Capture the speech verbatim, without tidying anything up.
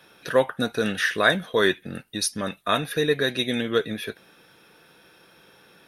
Trockneten Schleimhäuten ist man anfälliger gegenüber Infektionen.